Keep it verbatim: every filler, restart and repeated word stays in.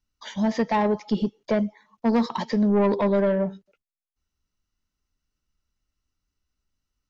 Суха сатаабыт киһиттэн олох атын уол олорор